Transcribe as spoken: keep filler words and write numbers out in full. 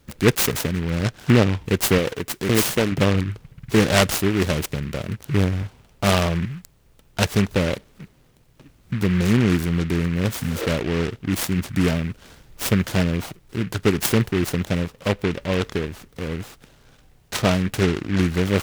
gets us anywhere. No. It's a, it's, it's, it's been done. It absolutely has been done. Yeah. Um, I think that the main reason we're doing this is that we're, we seem to be on some kind of, to put it simply, some kind of upward arc of, of trying to revivify